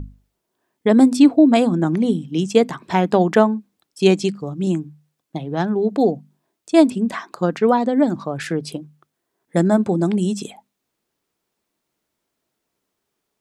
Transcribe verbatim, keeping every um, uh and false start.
人们几乎没有能力理解党派斗争、阶级革命、美援卢布、舰艇坦克之外的任何事情，人们不能理解。